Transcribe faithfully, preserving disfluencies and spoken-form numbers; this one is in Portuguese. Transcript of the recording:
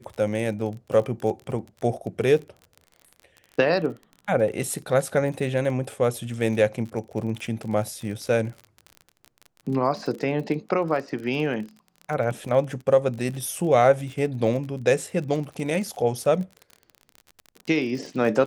também é do próprio po- pro- Porco Preto. Sério? Cara, esse clássico alentejano é muito fácil de vender a quem procura um tinto macio, sério. Nossa, tem, tem que provar esse vinho, hein? Cara, a final de prova dele suave, redondo, desce redondo que nem a Skol, sabe? Que isso, não, então